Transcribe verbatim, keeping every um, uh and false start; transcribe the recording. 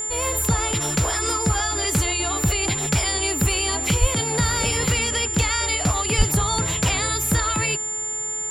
It's like when the world is at your feet and you V I P tonight. You either get it or you don't, and I'm sorry.